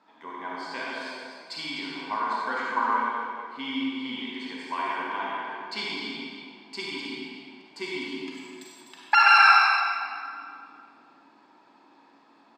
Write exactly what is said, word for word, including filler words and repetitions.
Going down the steps. T is the hardest pressure part of it. He, he, it just gets lighter and lighter. Tiki, tiki, tiki, tiki.